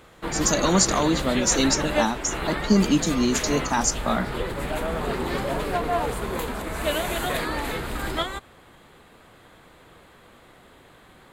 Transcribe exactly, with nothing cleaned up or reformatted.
Since I almost always run the same set of apps, I pin each of these to the taskbar.